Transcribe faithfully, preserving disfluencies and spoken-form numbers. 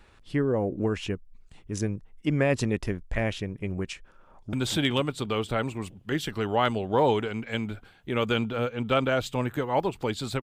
Hero worship is an imaginative passion in which... And the city limits of those times was basically Rymel Road and, and you know, then uh, in Dundas, Stony Creek, all those places